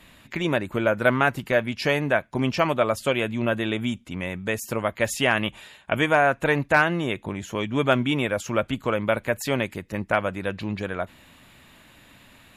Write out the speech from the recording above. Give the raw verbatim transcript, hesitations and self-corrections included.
Clima di quella drammatica vicenda, cominciamo dalla storia di una delle vittime, Bestrova Cassiani. Aveva trenta anni e con i suoi due bambini era sulla piccola imbarcazione che tentava di raggiungere la